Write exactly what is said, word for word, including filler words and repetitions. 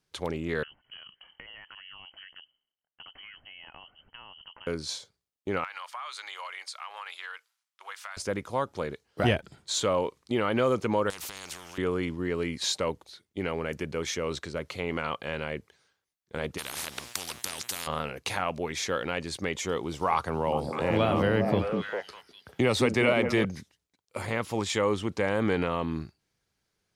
twenty years. Because, you know, I know if I was in the audience, I want to hear it the way Fast Eddie Clarke played it. Right. Yeah. So, you know, I know that the Motorhead fans were really, really stoked, you know, when I did those shows, because I came out and I and I did I had a bullet belt on and a cowboy shirt, and I just made sure it was rock and roll. And, wow, very cool. You know, so I did I did a handful of shows with them, and um